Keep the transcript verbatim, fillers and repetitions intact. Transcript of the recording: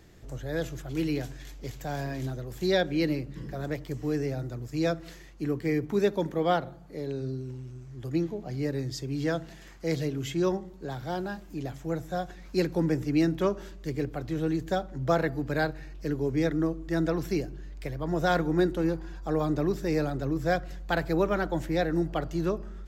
Posee su familia, está en Andalucía, viene cada vez que puede a Andalucía, y lo que pude comprobar el domingo, ayer en Sevilla, es la ilusión, las ganas y la fuerza y el convencimiento de que el Partido Socialista va a recuperar el gobierno de Andalucía, que le vamos a dar argumentos a los andaluces y a las andaluzas para que vuelvan a confiar en un partido